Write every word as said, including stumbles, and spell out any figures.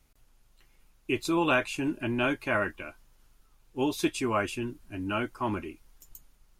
It's all action and no character, all situation and no comedy.